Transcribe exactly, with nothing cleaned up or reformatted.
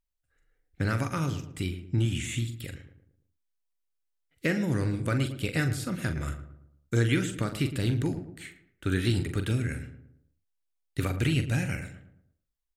Men han var alltid nyfiken. En morgon var Nicke ensam hemma och höll just på att titta i en bok då det ringde på dörren. Det var brevbäraren.